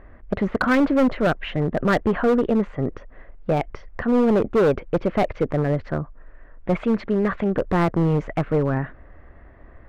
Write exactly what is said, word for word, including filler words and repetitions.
It was the kind of interruption that might be wholly innocent, yet, coming when it did, it affected them a little. There seemed to be nothing but bad news everywhere.